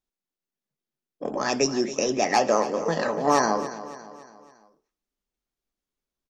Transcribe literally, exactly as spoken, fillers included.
Why did you say that? I don't know.